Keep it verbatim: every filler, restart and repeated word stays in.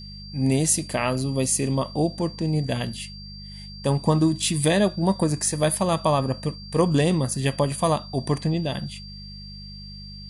nesse caso vai ser uma oportunidade. Então, quando tiver alguma coisa que você vai falar a palavra problema, você já pode falar oportunidade.